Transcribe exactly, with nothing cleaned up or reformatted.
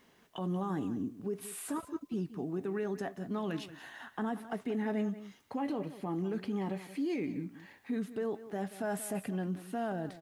online with some people with a real depth of knowledge. And I've, I've been having quite a lot of fun looking at a few who've built their first, second and third